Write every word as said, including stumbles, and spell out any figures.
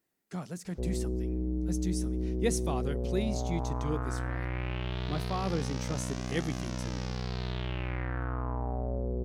God, let's go do something. Let's do something. Yes, Father, it pleased you to do it this way. My Father has entrusted everything to me.